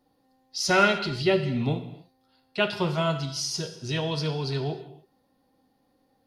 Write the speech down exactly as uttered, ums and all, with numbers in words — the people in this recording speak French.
cinq via du Mont, quatre-vingt-dix, zéro zéro zéro.